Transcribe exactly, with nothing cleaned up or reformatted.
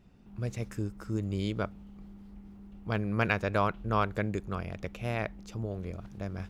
ไม่ใช่คือคืนนี้แบบมันมันอาจจะนอนนอนกันดึกหน่อยอะแต่แค่ชั่วโมงเดียวได้ไหม